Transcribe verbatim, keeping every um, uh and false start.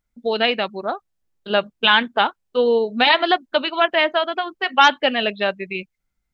पौधा ही था पूरा, मतलब प्लांट था। तो मैं मतलब कभी कभार तो ऐसा होता था उससे बात करने लग जाती थी।